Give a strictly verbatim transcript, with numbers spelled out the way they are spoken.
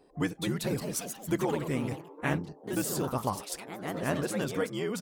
with two tails, the golden thing, and the silver flask. And listeners, great news,